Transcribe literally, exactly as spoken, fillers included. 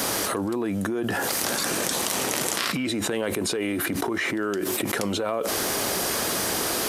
a really good, easy thing I can say. If you push here, it, it comes out.